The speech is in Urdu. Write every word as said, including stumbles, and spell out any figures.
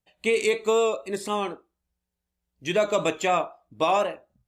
کہ ایک انسان جدا کا بچہ باہر ہے